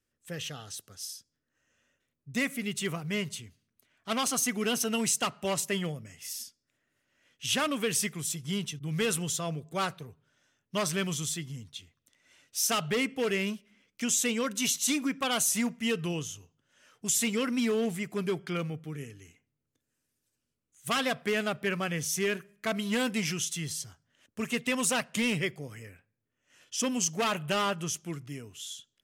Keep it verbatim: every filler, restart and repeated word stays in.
Fecha aspas. Definitivamente, a nossa segurança não está posta em homens. Já no versículo seguinte, do mesmo Salmo quatro, nós lemos o seguinte: Sabei, porém, que o Senhor distingue para si o piedoso. O Senhor me ouve quando eu clamo por ele. Vale a pena permanecer caminhando em justiça, porque temos a quem recorrer. Somos guardados por Deus.